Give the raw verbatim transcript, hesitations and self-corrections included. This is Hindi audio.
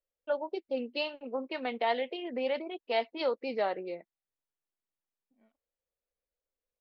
लोगों की थिंकिंग, उनकी मेंटालिटी धीरे धीरे कैसी होती जा रही है।